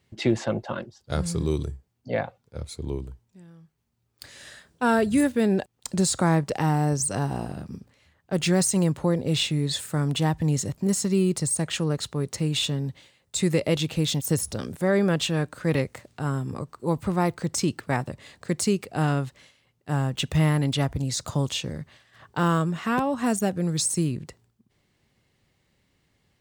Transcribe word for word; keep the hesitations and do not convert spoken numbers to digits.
too sometimes. Absolutely. Yeah. Absolutely. Yeah. Uh, you have been described as um, addressing important issues from Japanese ethnicity to sexual exploitation to the education system. Very much a critic, um, or, or provide critique, rather, critique of uh, Japan and Japanese culture. Um, how has that been received?